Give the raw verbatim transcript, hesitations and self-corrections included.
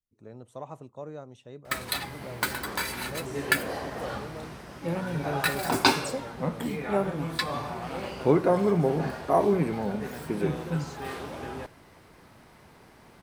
لإن بصراحة في القرية مش هيبقى موجود أوي، الناس عمومًا 여름에. 거기 딴 거는 뭐 따봉이지 뭐. 그지?